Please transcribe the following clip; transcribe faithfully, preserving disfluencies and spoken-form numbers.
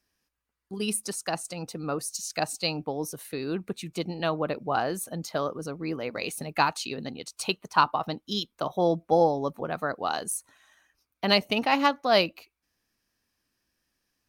least disgusting to most disgusting bowls of food, but you didn't know what it was until it was a relay race and it got to you, and then you had to take the top off and eat the whole bowl of whatever it was. And I think I had like